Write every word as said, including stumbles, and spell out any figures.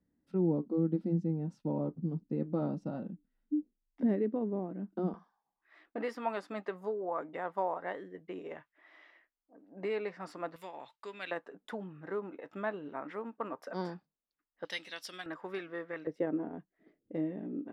frågor. Det finns inga svar på något. Det är bara så här. Nej, det är bara att vara. Ja. Men det är så många som inte vågar vara i det. Det är liksom som ett vakuum eller ett tomrum, ett mellanrum på något sätt. Mm. Jag tänker att som människor vill vi väldigt gärna eh,